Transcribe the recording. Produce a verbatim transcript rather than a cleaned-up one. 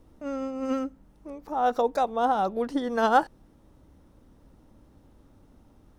อืมพาเขากลับมาหากูทีนะ